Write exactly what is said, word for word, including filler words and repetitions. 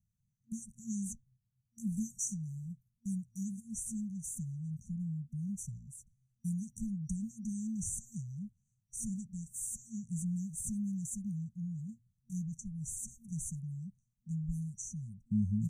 It is eventually in every single cell, including your brain cells, and it can dumb down the cell so that that cell is not sending a signal or able to receive the signal the way it should. Mm-hmm.